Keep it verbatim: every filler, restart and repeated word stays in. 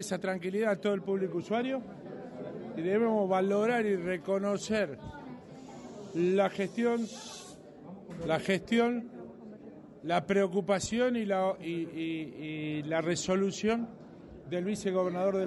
Esa tranquilidad a todo el público usuario, y debemos valorar y reconocer la gestión, la gestión, la preocupación y la, y, y, y la resolución del vicegobernador del